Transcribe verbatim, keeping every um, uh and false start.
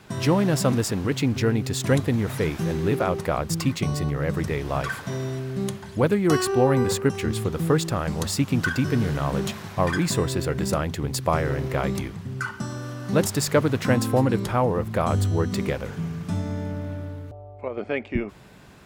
Join us on this enriching journey to strengthen your faith and live out God's teachings in your everyday life. Whether you're exploring the scriptures for the first time or seeking to deepen your knowledge, our resources are designed to inspire and guide you. Let's discover the transformative power of God's Word together. Father, thank you